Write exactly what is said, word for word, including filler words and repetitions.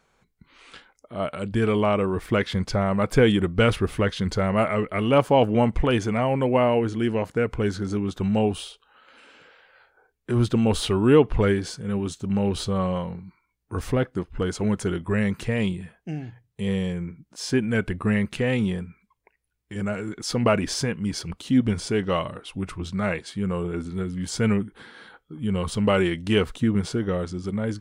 I, I did a lot of reflection time. I tell you, the best reflection time. I, I, I left off one place, and I don't know why I always leave off that place, because it was the most, it was the most surreal place, and it was the most um, reflective place. I went to the Grand Canyon, mm. and sitting at the Grand Canyon, and I, somebody sent me some Cuban cigars, which was nice. You know, as, as you send, you know, somebody a gift, Cuban cigars is a nice